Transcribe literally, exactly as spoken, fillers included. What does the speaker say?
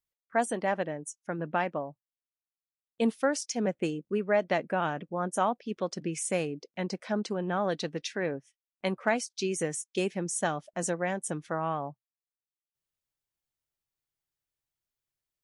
Present evidence from the Bible. In First Timothy, we read that God wants all people to be saved and to come to a knowledge of the truth, and Christ Jesus gave himself as a ransom for all.